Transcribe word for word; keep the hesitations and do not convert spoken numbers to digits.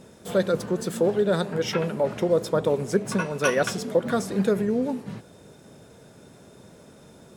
Vielleicht als kurze Vorrede hatten wir schon im Oktober zweitausendsiebzehn unser erstes Podcast-Interview.